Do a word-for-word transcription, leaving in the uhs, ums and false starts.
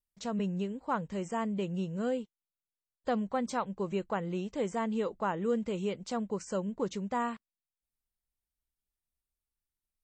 cho mình những khoảng thời gian để nghỉ ngơi. Tầm quan trọng của việc quản lý thời gian hiệu quả luôn thể hiện trong cuộc sống của chúng ta.